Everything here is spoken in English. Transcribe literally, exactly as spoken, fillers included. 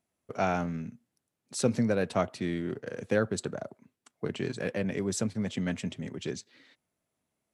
um, something that I talked to a therapist about, which is, and it was something that you mentioned to me, which is